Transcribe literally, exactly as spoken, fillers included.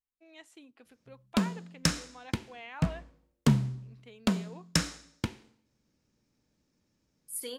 assim, que eu fico preocupada, porque minha mãe mora com ela, entendeu? Sim,